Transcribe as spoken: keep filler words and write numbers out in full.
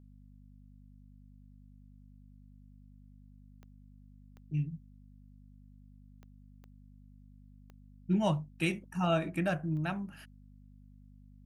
Ừ. Đúng rồi, cái thời cái đợt năm